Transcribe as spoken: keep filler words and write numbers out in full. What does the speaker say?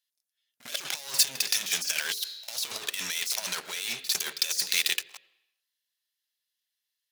Metropolitan detention centers also hold inmates on their way to their designated